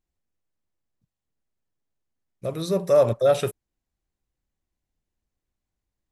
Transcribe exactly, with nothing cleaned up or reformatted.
ما بالظبط اه، ما تضيعش.